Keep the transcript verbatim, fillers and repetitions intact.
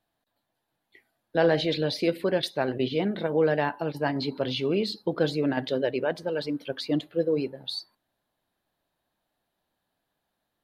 La legislació forestal vigent regularà els danys i perjuís ocasionats o derivats de les infraccions produïdes.